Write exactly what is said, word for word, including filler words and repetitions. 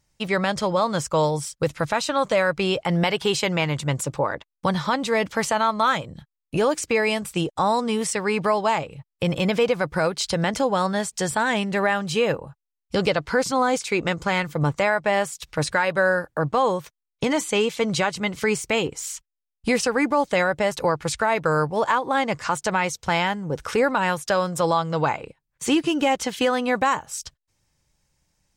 Achieve your mental wellness goals with professional therapy and medication management support. one hundred percent online. You'll experience the all-new Cerebral Way, an innovative approach to mental wellness designed around you. You'll get a personalized treatment plan from a therapist, prescriber, or both in a safe and judgment-free space. Your Cerebral therapist or prescriber will outline a customized plan with clear milestones along the way, so you can get to feeling your best.